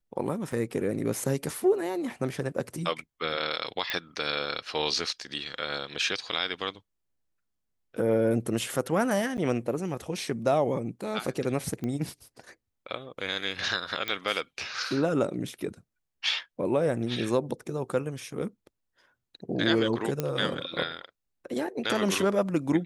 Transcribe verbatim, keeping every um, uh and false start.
والله ما فاكر يعني، بس هيكفونا يعني، احنا مش هنبقى طب كتير. آه، واحد آه، في وظيفتي دي آه، مش يدخل عادي برضو؟ اه انت مش فتوانا يعني، ما انت لازم هتخش بدعوة، انت فاكر عادي. نفسك مين؟ اه يعني انا البلد. لا لا مش كده. والله يعني ظبط كده وكلم الشباب، نعمل ولو جروب كده نعمل آه، آه، يعني نعمل نكلم جروب. الشباب قبل الجروب